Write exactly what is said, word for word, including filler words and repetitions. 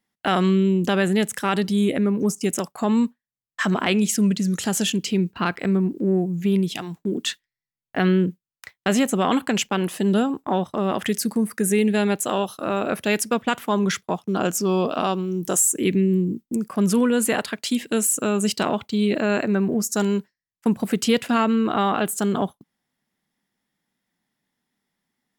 Ähm, dabei sind jetzt gerade die M M Os, die jetzt auch kommen, haben eigentlich so mit diesem klassischen Themenpark-M M O wenig am Hut. Ähm, was ich jetzt aber auch noch ganz spannend finde, auch äh, auf die Zukunft gesehen, wir haben jetzt auch äh, öfter jetzt über Plattformen gesprochen, also ähm, dass eben Konsole sehr attraktiv ist, äh, sich da auch die äh, M M Os dann von profitiert haben, äh, als dann auch